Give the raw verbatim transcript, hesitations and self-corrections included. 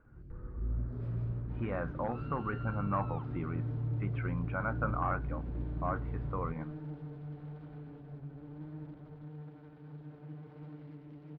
He has also written a novel series featuring Jonathan Argyll, art historian.